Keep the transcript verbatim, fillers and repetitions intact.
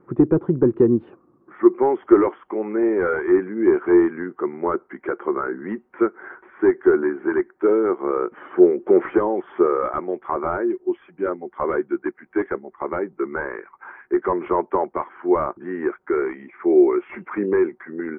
Écoutez, Patrick Balkany. Je pense que lorsqu'on est euh, élu et réélu comme moi depuis quatre-vingt-huit, c'est que les électeurs euh, font confiance euh, à mon travail, aussi bien à mon travail de député qu'à mon travail de maire. Et quand j'entends parfois dire qu'il faut supprimer le cumul